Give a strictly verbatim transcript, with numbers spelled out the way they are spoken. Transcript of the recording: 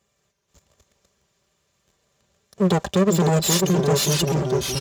доктор двадцать четыре